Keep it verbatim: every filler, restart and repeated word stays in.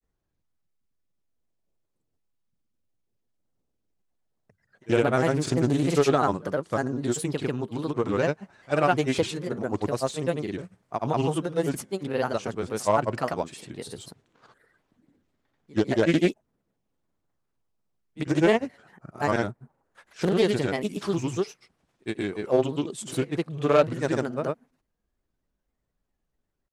Yani ben hani senin dediğini şöyle anladım. Sen diyorsun ki mutluluk böyle her an değişebilir, motivasyon yönü geliyor. Ama mutluluk böyle disiplin gibi daha çok böyle sabit kalan bir şey istiyorsun. Bir de aynen. Şunu diyeceğim yani ilk huzur olduğu sürekli durabilir yanında.